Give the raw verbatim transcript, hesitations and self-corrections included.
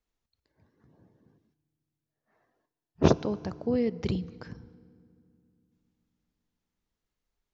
что такое drink